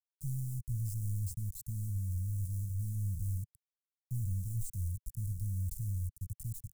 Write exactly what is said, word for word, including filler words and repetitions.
Next day, I murdered him again. Even ghosted to the damn toilet to the kitchen.